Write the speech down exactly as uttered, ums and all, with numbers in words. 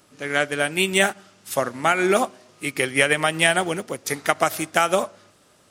integral de las niñas, formarlos y que el día de mañana, bueno, pues estén capacitados